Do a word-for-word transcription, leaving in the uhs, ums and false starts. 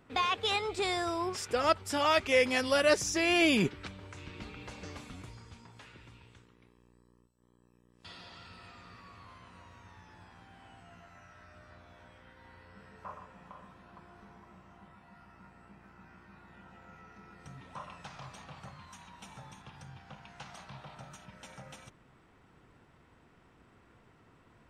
Back into... Stop talking and let us see!